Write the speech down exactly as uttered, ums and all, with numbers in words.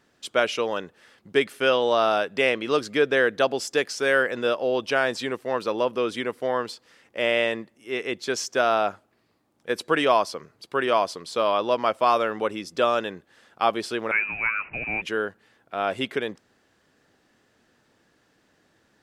special. And Big Phil, uh, damn, he looks good there. Double sticks there in the old Giants uniforms. I love those uniforms. And it, it just, uh, it's pretty awesome. It's pretty awesome. So I love my father and what he's done. And obviously when I was a teenager, uh, he couldn't